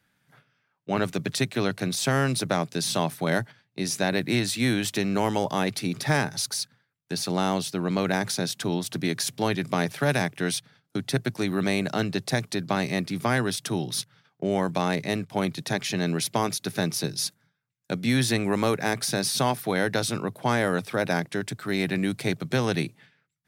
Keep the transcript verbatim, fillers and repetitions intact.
One of the particular concerns about this software is that it is used in normal I T tasks. This allows the remote access tools to be exploited by threat actors who typically remain undetected by antivirus tools or by endpoint detection and response defenses. Abusing remote access software doesn't require a threat actor to create a new capability.